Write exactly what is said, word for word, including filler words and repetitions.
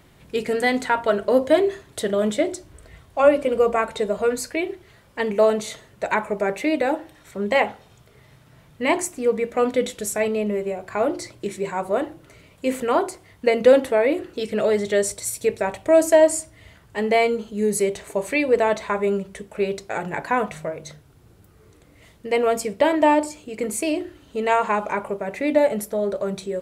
You can then tap on open to launch it, or you can go back to the home screen and launch the Acrobat Reader from there. Next, you'll be prompted to sign in with your account if you have one. If not, then don't worry, you can always just skip that process and then use it for free without having to create an account for it. And then once you've done that, you can see you now have Acrobat Reader installed onto your